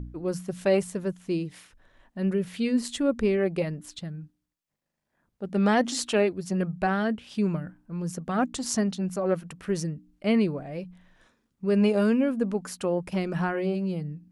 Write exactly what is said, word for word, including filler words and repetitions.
It was the face of a thief, and refused to appear against him. But the magistrate was in a bad humour, and was about to sentence Oliver to prison anyway, when the owner of the bookstall came hurrying in.